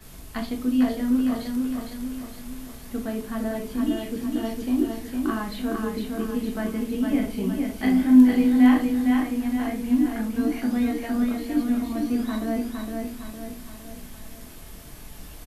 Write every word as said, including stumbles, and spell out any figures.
আশা করি আশা করি আশা করি আশা করি সবাই ভালো আছেন, সুস্থ আছেন আর সর্বদিক ইবাদতে আছেন। আলহামদুলিল্লাহ আমরা সবাই আল্লাহর রহমতে ভালো আছি ভালো আছি।